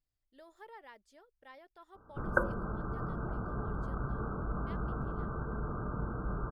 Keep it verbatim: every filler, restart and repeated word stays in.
ଲୋହରା ରାଜ୍ୟ ପ୍ରାୟତଃ ପଡ଼ୋଶୀ ଉପତ୍ୟକାଗୁଡ଼ିକ ପର୍ଯ୍ୟନ୍ତ ବ୍ୟାପିଥିଲା ।